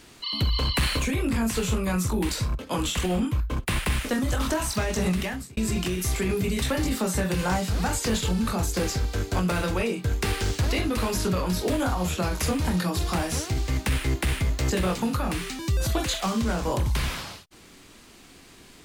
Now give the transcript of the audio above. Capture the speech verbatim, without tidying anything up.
Streamen kannst du schon ganz gut. Und Strom? Damit auch das weiterhin ganz easy geht, streamen wir die vierundzwanzig sieben live, was der Strom kostet. Und by the way, den bekommst du bei uns ohne Aufschlag zum Einkaufspreis. Tipper punkt com. Switch on Rebel.